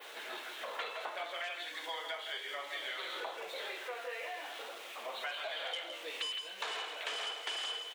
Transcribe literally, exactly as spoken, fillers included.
Dat zijn mensen die voor dat ze die wat niet doen.